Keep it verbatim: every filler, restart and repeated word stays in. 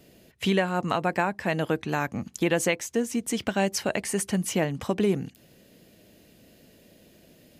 Viele haben aber gar keine Rücklagen. Jeder Sechste sieht sich bereits vor existenziellen Problemen.